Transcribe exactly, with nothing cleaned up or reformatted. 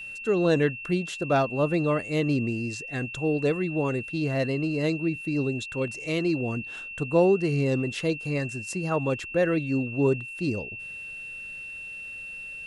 Pastor Leonard preached about loving our enemies and told everyone if he had any angry feelings towards anyone to go to him and shake hands and see how much better you would feel.